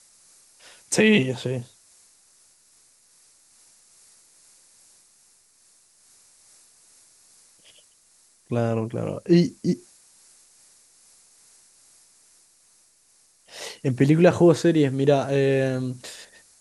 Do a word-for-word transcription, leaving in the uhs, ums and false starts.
Sí, sí. Claro, claro. Y, y en películas, juegos, series, mira,